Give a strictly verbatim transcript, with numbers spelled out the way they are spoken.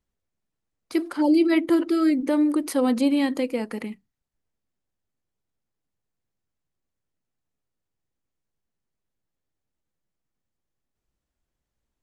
जब खाली बैठो तो एकदम कुछ समझ ही नहीं आता क्या करें।